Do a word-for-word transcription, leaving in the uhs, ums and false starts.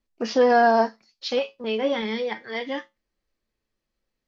不是谁哪个演员演的来着？